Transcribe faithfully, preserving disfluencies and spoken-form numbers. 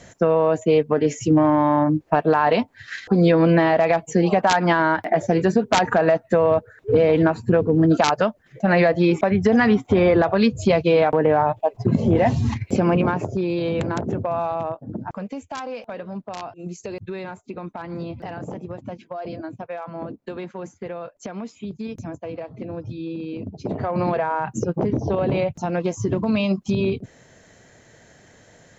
se volessimo parlare. Quindi un ragazzo di Catania è salito sul palco e ha letto eh, il nostro comunicato. Sono arrivati un po' di giornalisti e la polizia che voleva farci uscire. Siamo rimasti un altro po' a contestare, poi dopo un po', visto che due dei nostri compagni erano stati portati fuori e non sapevamo dove fossero, siamo usciti, siamo stati trattenuti circa un'ora sotto il sole, ci hanno chiesto i documenti.